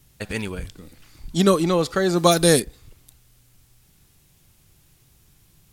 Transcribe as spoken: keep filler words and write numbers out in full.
anyway. You know, you know what's crazy about that?